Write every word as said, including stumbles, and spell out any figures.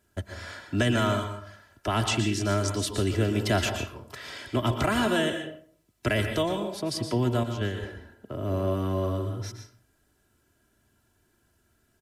mená páčili z nás dospelých veľmi ťažko. No a práve preto som si povedal, že uh,